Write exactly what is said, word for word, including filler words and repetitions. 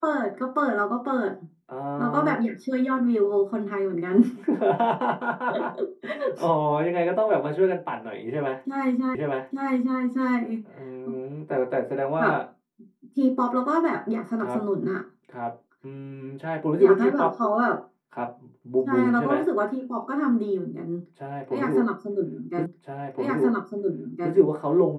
เปิด ก็เปิด เราก็เปิด อ๋เราก็แบบอ อยากช่วยยอดวิวคนไทยเหมือนกัน อ๋อ ยังไงก็ต้องแบบมาช่วยกันปั่นหน่อย อย่างงี้ใช่ไหม? ใช่ ใช่ไหม? ๆ ใช่ ๆ อืๆ อ ม แต่ แต่แสดงว่า แบบ T-pop เราก็แบบอยากสนคัรบับ สนุนน่ะ ครับ อืม ใช่ ผมรู้สึกว่า อยากให้แบบT-pop เขาแบบ ครับ บูใช่ ม ๆ ใชเรา่ไหม? ก็รู้สึกว่า T-pop ก็ทำดีเหมือนกัน ใช่ ผก็อยมรูา้กสึก สนับสนุนเหมือนกัน ใช่ ผก็อยมรูา้สกสึก สนับสนุนเหมือนกัรู้น สึกว่าเขาลง